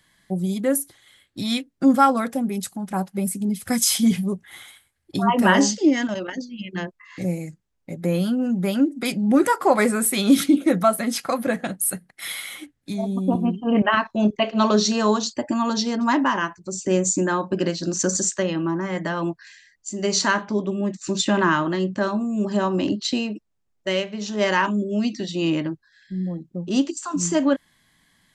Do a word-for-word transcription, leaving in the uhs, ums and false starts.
envolvidas e um valor também de contrato bem significativo. Ah, Então, imagino, imagina. é, é bem, bem, bem- muita coisa, assim, bastante cobrança. É porque a E gente lidar com tecnologia hoje, tecnologia não é barato você assim, dar um upgrade no seu sistema, né? Dar um, assim, deixar tudo muito funcional, né? Então, realmente deve gerar muito dinheiro. muito. E questão de segurança.